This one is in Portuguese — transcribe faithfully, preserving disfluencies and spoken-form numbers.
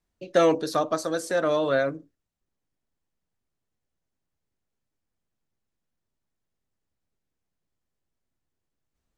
Então, o pessoal passava cerol, é.